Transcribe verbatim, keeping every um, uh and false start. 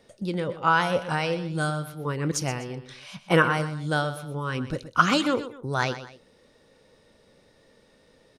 You know, I I love wine. I'm Italian, and I love wine, but I don't like